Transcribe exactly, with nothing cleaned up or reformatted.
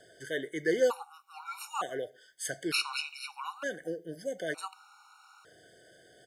Et d'ailleurs, on le voit, alors ça peut changer du jour au lendemain, on, on voit par exemple